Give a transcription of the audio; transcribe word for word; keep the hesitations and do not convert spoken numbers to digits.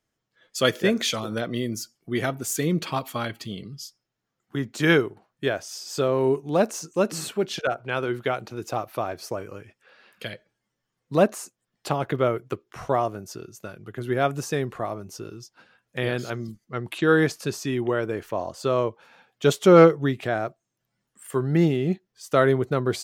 So I think, yeah. Sean, that means we have the same top five teams. We do. Yes. So let's let's switch it up now that we've gotten to the top five slightly. Okay. Let's talk about the provinces then, because we have the same provinces, and yes. I'm I'm curious to see where they fall. So just to recap, for me, starting with number